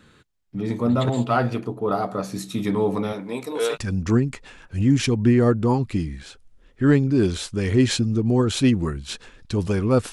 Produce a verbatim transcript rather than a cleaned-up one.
De vez em quando dá vontade de procurar para assistir de novo, né? Nem que não seja. And drink, and you shall be our donkeys. Hearing this, they hastened the more seawards, till they left